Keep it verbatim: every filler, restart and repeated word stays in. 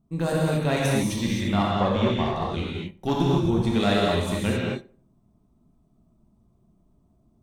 അലങ്കാരങ്ങൾക്കായി സൂക്ഷിച്ചിരിക്കുന്ന വലിയ പാത്രത്തിൽ കൊതുക് പൂച്ചികളായ മത്സ്യങ്ങൾ